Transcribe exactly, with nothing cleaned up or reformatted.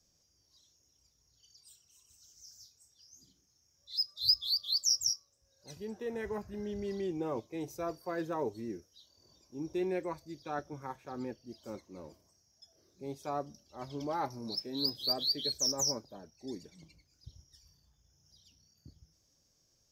Aqui não tem negócio de mimimi não, quem sabe faz ao vivo. E não tem negócio de estar com rachamento de canto não. Quem sabe arrumar, arruma. Quem não sabe fica só na vontade, cuida.